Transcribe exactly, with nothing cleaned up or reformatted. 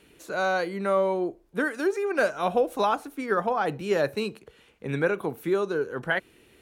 Uh, you know, there there's even a, a whole philosophy or a whole idea, I think, in the medical field or, or practice